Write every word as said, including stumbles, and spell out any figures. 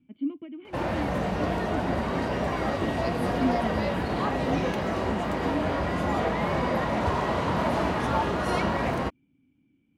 주목받은 환경